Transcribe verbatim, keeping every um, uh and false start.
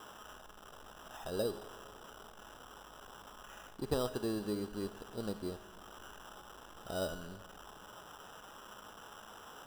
Hello. You can also do this with interview. Um,